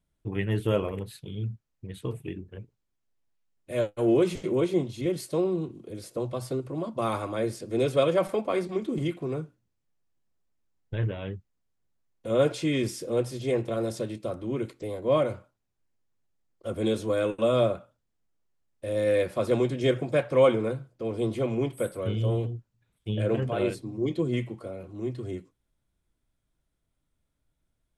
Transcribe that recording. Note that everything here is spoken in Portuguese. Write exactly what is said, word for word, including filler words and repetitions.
O venezuelano, assim, bem sofrido, né? É, hoje, hoje em dia eles estão eles estão passando por uma barra, mas a Venezuela já foi um país muito rico, né? Verdade. Antes, antes de entrar nessa ditadura que tem agora, a Venezuela é, fazia muito dinheiro com petróleo, né? Então vendia muito petróleo. Então Sim, sim, era um país verdade. muito rico, cara, muito rico.